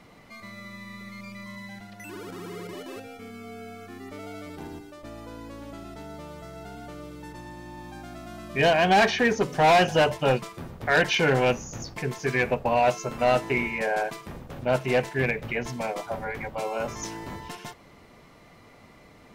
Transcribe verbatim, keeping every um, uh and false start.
Yeah, I'm actually surprised that the Archer was considered the boss and not the uh, not the upgraded Gizmo hovering above us.